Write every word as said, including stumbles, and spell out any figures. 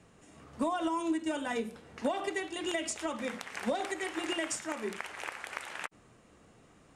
Go along with your life. Work that little extra bit. Work that little extra bit.